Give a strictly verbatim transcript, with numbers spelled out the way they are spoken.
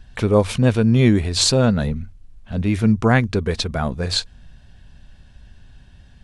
Kladov never knew his surname, and even bragged a bit about this.